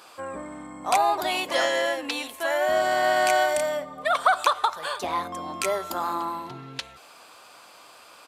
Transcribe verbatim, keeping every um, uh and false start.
Ombre et de mille feux. Regardons devant.